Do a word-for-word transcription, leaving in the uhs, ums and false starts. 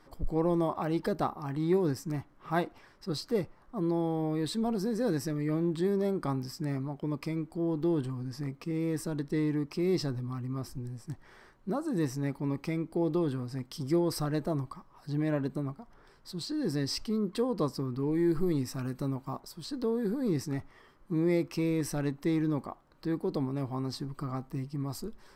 心の在り方、ありようですね。はい。そしてあの吉丸先生はですね、よんじゅうねんかんですね、まあ、この健康道場をですね、経営されている経営者でもありますのでですね、なぜですね、この健康道場をですね、起業されたのか、始められたのか、そしてですね、資金調達をどういうふうにされたのか、そしてどういうふうにですね、運営経営されているのかということもね、お話を伺っていきます。